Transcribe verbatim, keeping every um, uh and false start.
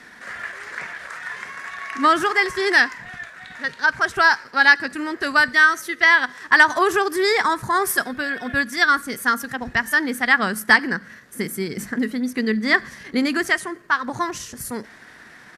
Bonjour Delphine. Rapproche-toi, voilà, que tout le monde te voit bien, super. Alors aujourd'hui, en France, on peut, on peut le dire, hein, c'est un secret pour personne, les salaires euh, stagnent. C'est un euphémisme que de le dire. Les négociations par branche sont